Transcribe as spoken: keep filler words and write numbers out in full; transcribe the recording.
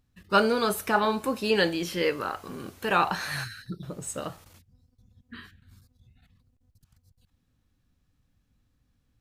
Quando uno scava un pochino diceva, "Mm, però non so."